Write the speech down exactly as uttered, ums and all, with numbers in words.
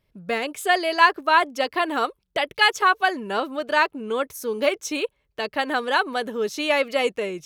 बैंकसँ लेलाक बाद जखन हम टटका छापल नव मुद्राक नोट सुँघैत छी तखन हमरा मदहोशी आबि जाइत अछि।